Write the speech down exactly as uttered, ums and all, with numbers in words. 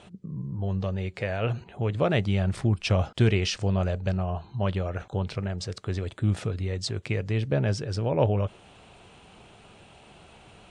mondanék el, hogy van egy ilyen furcsa törésvonal ebben a magyar kontra nemzetközi vagy külföldi edző kérdésben. Ez, ez valahol a